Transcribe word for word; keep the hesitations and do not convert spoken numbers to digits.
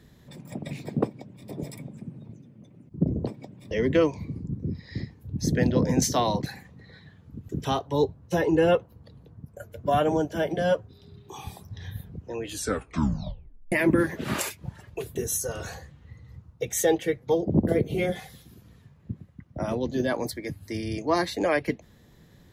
There we go. Spindle installed. The top bolt tightened up. The bottom one tightened up. And we just have to camber with this uh, eccentric bolt right here. Uh, we'll do that once we get the, well actually no, I could